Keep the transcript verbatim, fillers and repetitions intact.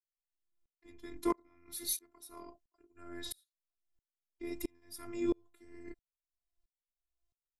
En tu entorno, no sé si te ha pasado alguna vez que tienes amigos que